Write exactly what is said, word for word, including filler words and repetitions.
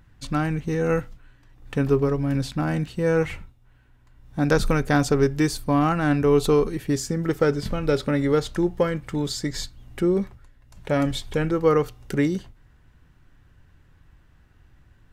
nine here, ten to the power of minus nine here, and that's going to cancel with this one. And also if we simplify this one, that's going to give us two point two six two times ten to the power of three